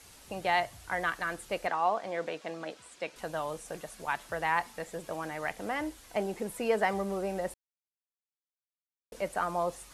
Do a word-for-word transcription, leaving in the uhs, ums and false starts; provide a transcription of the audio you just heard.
can get are not non-stick at all, and your bacon might stick to those, so just watch for that. This is the one I recommend. And you can see as I'm removing this, it's almost